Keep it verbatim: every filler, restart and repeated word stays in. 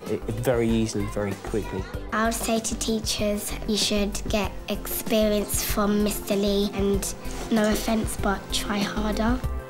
it, it very easily, very quickly. I would say to teachers, you should get experience from Mister Lee and no offence, but try harder.